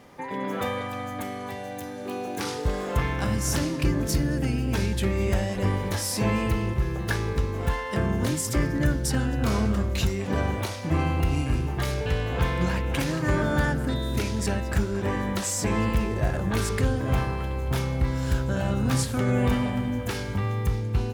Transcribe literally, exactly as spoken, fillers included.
I sank into the Adriatic Sea and wasted no time on a kid like me. Blacking out life with things I couldn't see. I was good, I was free.